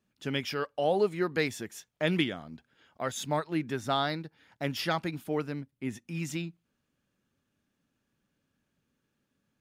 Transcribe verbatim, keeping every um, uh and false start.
to make sure all of your basics and beyond are smartly designed and shopping for them is easy